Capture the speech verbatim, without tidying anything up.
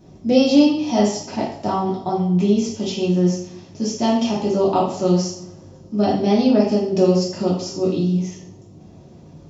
Beijing has cracked down on these purchases to stem capital outflows, but many reckon those curbs will ease.